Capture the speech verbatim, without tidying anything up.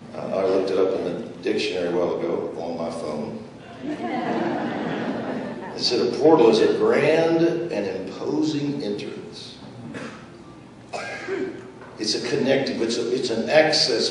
Uh, I looked it up in the dictionary a while ago on my phone. It said a portal is a grand and imposing entrance. It's a connecting, it's, a, it's an access